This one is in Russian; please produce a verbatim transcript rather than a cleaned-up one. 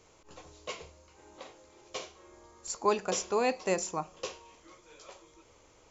сколько стоит тесла